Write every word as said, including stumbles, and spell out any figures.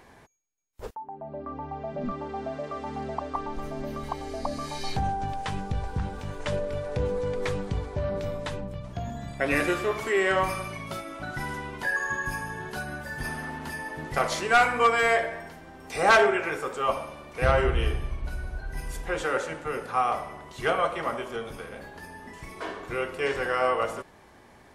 안녕하세요, 소프예요. 자, 지난번에 대하 요리를 했었죠. 대하 요리 스페셜, 심플 다 기가 막히게 만들 수 있는데, 그렇게 제가 말씀